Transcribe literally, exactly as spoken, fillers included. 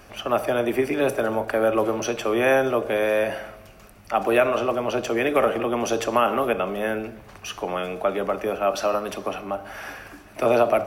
Son acciones difíciles, tenemos que ver lo que hemos hecho bien, lo que apoyarnos en lo que hemos hecho bien y corregir lo que hemos hecho mal, ¿no? Que también, pues como en cualquier partido, se habrán hecho cosas mal. Entonces, a partir